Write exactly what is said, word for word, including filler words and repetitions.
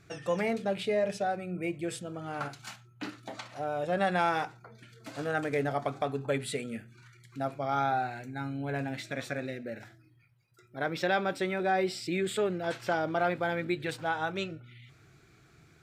Nag-comment, nag-share sa aming videos ng mga uh, sana na ano namin kayo, nakapagpa-good vibes sa inyo. Napaka nang wala ng stress reliever. Maraming salamat sa inyo guys. See you soon at sa marami pa namin videos na aming